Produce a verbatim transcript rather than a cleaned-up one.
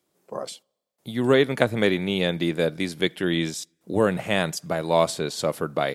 for us. You write in Καθημερινή, Andy, that these victories were enhanced by losses suffered by